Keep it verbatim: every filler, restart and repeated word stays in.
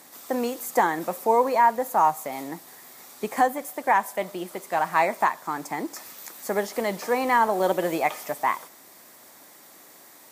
the meat's done, before we add the sauce in, because it's the grass-fed beef, it's got a higher fat content, so we're just going to drain out a little bit of the extra fat.